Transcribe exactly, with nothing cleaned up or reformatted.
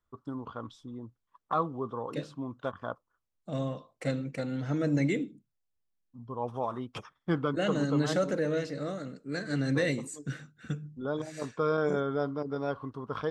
اتنين وخمسين أول رئيس كان منتخب. اه كان كان محمد نجيب. برافو عليك. ده لا، أنت انا انا شاطر متميز. يا باشا، اه لا انا ده أنت دايس. لا لا ده أنت ده, ده, ده أنا كنت متخيل